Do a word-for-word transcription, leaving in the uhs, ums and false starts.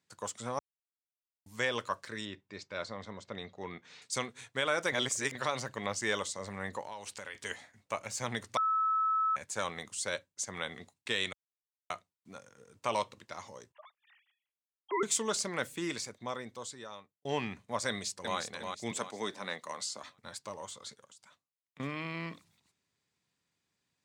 koska se on velkakriittistä ja se on semmoista niin kuin, se on, meillä jotenkin siinä kansakunnan sielussa on semmoinen niin kuin austerity, se on niin kuin, että se on niin kuin se semmoinen niin kuin keino, taloutta pitää hoitaa. Oliko sulle semmoinen fiilis, että Marin tosiaan on vasemmistolainen, kun sä puhuit hänen kanssaan näistä talousasioista? Mm.